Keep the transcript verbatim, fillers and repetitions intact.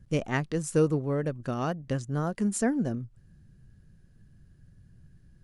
They act as though the Word of God does not concern them.